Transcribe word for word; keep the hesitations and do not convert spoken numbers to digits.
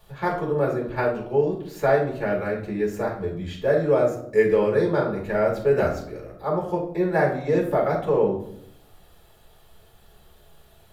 هر کدوم از این پنج قطب سعی میکردن که یه سهم بیشتری رو از اداره مملکت به دست بیارن. اما خب این رویه فقط تا